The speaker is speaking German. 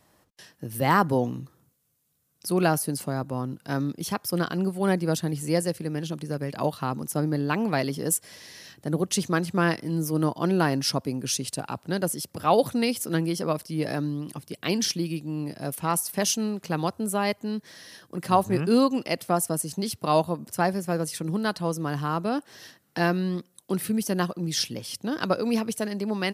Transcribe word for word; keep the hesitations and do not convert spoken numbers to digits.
Werbung. So, Lars Töns Feuerborn. Ähm, ich habe so eine Angewohnheit, die wahrscheinlich sehr, sehr viele Menschen auf dieser Welt auch haben. Und zwar, wenn mir langweilig ist, dann rutsche ich manchmal in so eine Online-Shopping-Geschichte ab. Ne? Dass ich brauche nichts und dann gehe ich aber auf die, ähm, auf die einschlägigen äh, Fast-Fashion-Klamottenseiten und kaufe mhm. mir irgendetwas, was ich nicht brauche, zweifelsfrei, was ich schon hunderttausend Mal habe. Ähm, und fühle mich danach irgendwie schlecht. Ne? Aber irgendwie habe ich dann in dem Moment